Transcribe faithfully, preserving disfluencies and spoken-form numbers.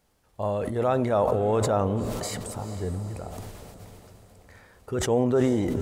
어, 열왕기하 오 장 십삼 절입니다. 그 종들이